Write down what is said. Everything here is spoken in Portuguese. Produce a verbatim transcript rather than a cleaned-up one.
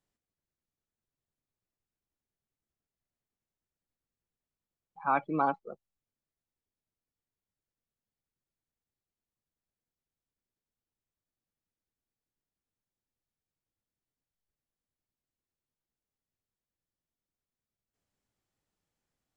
Ah, que massa.